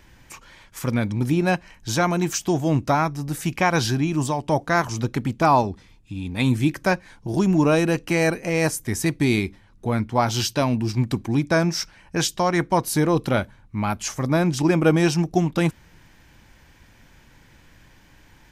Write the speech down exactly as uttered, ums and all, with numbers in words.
Fernando Medina já manifestou vontade de ficar a gerir os autocarros da capital e, na Invicta, Rui Moreira quer a S T C P. Quanto à gestão dos metropolitanos, a história pode ser outra. Matos Fernandes lembra mesmo como tem